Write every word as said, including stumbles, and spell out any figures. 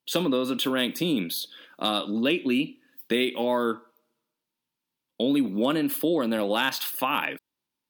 some of those are to ranked teams. Uh, lately, they are only one and four in their last five.